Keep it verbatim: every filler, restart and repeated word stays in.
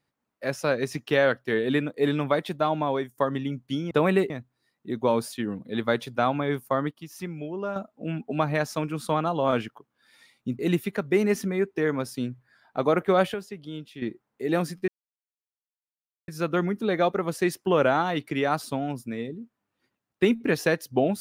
essa, esse character, ele, ele não vai te dar uma waveform limpinha, então ele é igual ao Serum, ele vai te dar uma waveform que simula um, uma reação de um som analógico. Ele fica bem nesse meio termo, assim. Agora, o que eu acho é o seguinte, ele é um sintetizador muito legal para você explorar e criar sons nele. Tem presets bons,